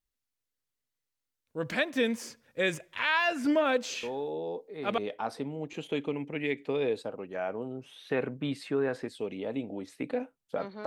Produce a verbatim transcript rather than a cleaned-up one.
Repentance is as much Yo, eh, about... hace mucho estoy con un proyecto de desarrollar un servicio de asesoría lingüística. O sea, uh-huh.